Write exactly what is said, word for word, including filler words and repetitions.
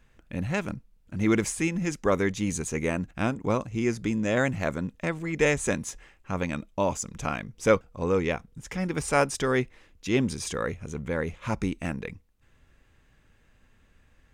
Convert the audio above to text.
in heaven. And he would have seen his brother Jesus again, and, well, he has been there in heaven every day since, having an awesome time. So, although, yeah, it's kind of a sad story, James's story has a very happy ending.